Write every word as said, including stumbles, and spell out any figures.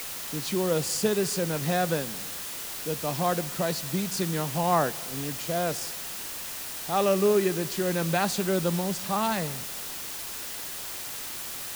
that you're a citizen of heaven, that the heart of Christ beats in your heart, in your chest. Hallelujah, that you're an ambassador of the Most High.